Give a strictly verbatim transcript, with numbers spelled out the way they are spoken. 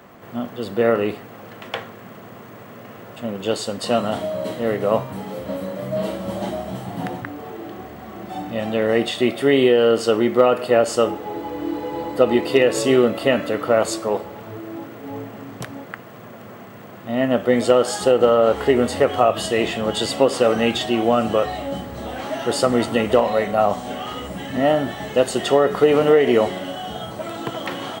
No, just barely. Trying to adjust the antenna. There we go. And their H D three is a rebroadcast of W K S U in Kent, their classical. And that brings us to the Cleveland's hip hop station, which is supposed to have an H D one, but for some reason they don't right now. And that's the tour of Cleveland Radio.